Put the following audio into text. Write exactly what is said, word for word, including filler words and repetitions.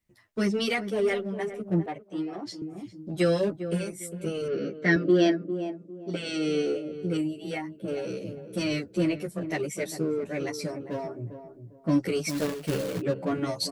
Pues mira que hay algunas que compartimos. Yo, este, también le, le diría que, que tiene que fortalecer su relación con, con Cristo, que lo conozca,